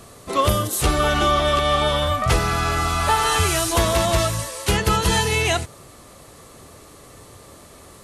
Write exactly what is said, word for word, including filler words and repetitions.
Consuelo, ay amor, que no daría